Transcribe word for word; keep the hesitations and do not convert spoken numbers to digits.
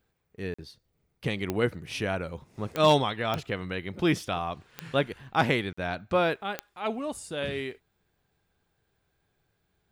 is can't get away from your shadow. I'm like, oh my gosh, Kevin Bacon, please stop. Like, I hated that. But I, I will say,